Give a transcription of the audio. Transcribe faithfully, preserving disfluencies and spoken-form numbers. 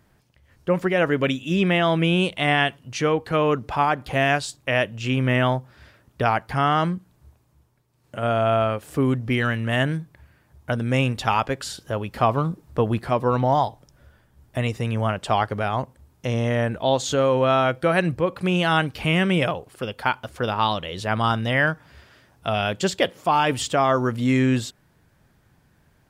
Don't forget, everybody, email me at joecodepodcast at gmail dot com. Uh, food, beer, and men are the main topics that we cover, but we cover them all. Anything you want to talk about. And also, uh, go ahead and book me on Cameo for the co- for the holidays. I'm on there. Uh, just get five-star reviews.